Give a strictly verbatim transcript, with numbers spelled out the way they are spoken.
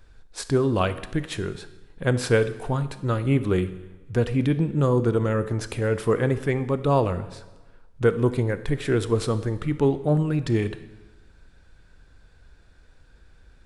still liked pictures, and said quite naively that he didn't know that Americans cared for anything but dollars, that looking at pictures was something people only did